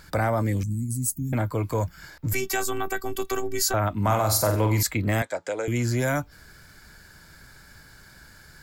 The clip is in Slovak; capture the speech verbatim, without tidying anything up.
právami už neexistuje, nakoľko víťazom na takomto trhu by sa mala stať logicky nejaká televízia.